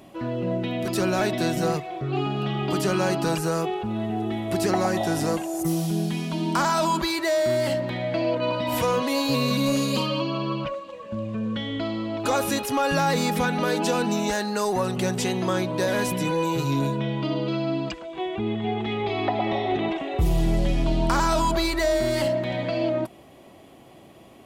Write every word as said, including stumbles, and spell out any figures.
Put your lighters up. Put your lighters up. Put your lighters up. I will be there for me. Cause it's my life and my journey, and no one can change my destiny.